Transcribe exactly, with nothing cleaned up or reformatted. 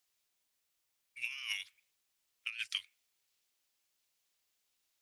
Wow, alto.